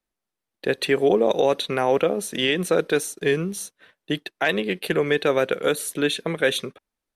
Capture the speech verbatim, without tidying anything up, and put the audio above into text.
Der Tiroler Ort Nauders jenseits des Inns liegt einige Kilometer weiter östlich am Rechenpass.